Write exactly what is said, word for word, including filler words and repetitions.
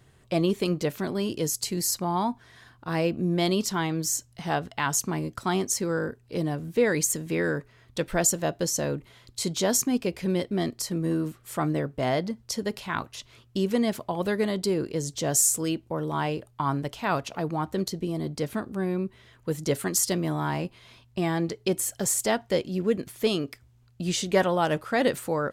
anything differently is too small. I many times have asked my clients who are in a very severe depressive episode to just make a commitment to move from their bed to the couch. Even if all they're going to do is just sleep or lie on the couch, I want them to be in a different room with different stimuli. And it's a step that you wouldn't think you should get a lot of credit for,